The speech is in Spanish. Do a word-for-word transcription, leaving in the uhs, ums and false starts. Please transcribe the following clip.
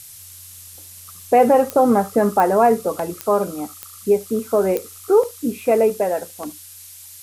Pederson nació en Palo Alto, California, y es hijo de Sue y Shelley Pederson.